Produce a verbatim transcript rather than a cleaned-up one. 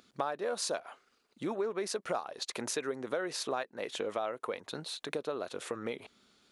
My dear sir, you will be surprised, considering the very slight nature of our acquaintance, to get a letter from me.